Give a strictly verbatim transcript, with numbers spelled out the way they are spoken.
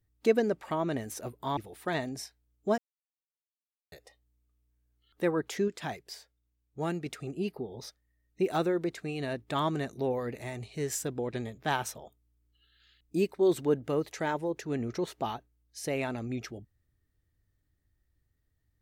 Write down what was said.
Given the prominence of evil friends, what is it? There were two types, one between equals, the other between a dominant lord and his subordinate vassal. Equals would both travel to a neutral spot, say on a mutual